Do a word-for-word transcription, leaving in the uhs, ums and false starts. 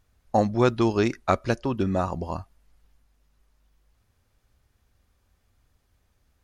En bois doré à plateau de marbre.